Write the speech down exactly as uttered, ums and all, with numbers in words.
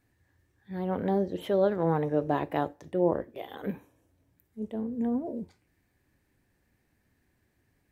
I don't know that she'll ever want to go back out the door again. I don't know.